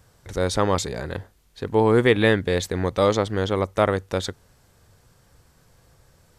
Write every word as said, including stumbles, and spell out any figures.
tai samasiainen. Se puhui hyvin lempeästi, mutta osasi myös olla tarvittaessa